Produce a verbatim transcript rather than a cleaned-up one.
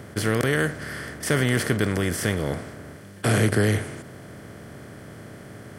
earlier, Seven Years could have been the lead single. I agree.